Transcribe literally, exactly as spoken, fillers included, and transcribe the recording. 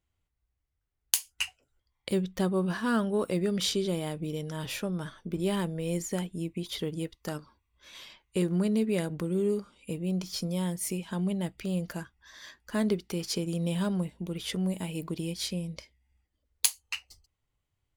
Ebitabo bihango ebi omushaija yabaire naashoma biri aha meeza y'eibikiro ry'ebitabo. Ebimwe n'ebya bururu ebindi kinyaatsi hamwe na pinka kandi biteekyeriine hamwe buri kimwe ahaiguru y'ekindi.